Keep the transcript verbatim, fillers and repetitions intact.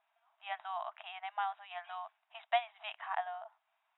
Yellow, okay, and then mine also yellow. His pants is red colour.